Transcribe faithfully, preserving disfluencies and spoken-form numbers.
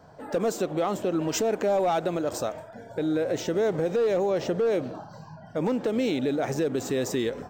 التمسك بعنصر المشاركة وعدم الإخصاء. الشباب هذايا هو شباب منتمي للأحزاب السياسية،